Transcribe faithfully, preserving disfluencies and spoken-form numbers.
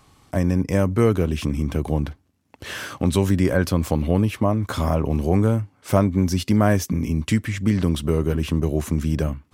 einen eher bürgerlichen Hintergrund. Und so wie die Eltern von Honigmann, Kral und Runge, fanden sich die meisten in typisch bildungsbürgerlichen Berufen wieder.